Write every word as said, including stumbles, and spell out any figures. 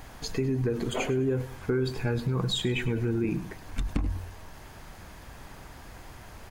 stated that Australia First has no association with the league.